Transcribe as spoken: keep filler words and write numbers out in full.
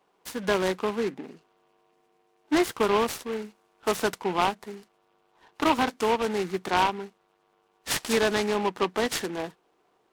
це далековидний. Низькорослий, хосаткуватий, прогартований вітрами, шкіра на ньому пропечена